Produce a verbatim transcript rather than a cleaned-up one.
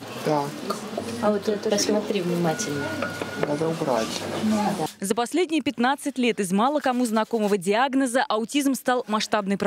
Так. А вот это посмотри внимательно. Надо убрать. Да. За последние пятнадцать лет из мало кому знакомого диагноза аутизм стал масштабной проблемой.